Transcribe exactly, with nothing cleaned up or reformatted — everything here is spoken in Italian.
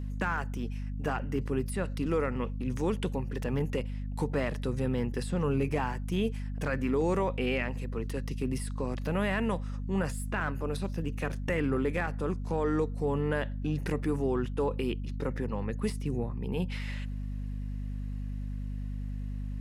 da dei poliziotti. Loro hanno il volto completamente coperto, ovviamente sono legati tra di loro e anche i poliziotti che li scortano, e hanno una stampa, una sorta di cartello legato al collo con il proprio volto e il proprio nome. Questi uomini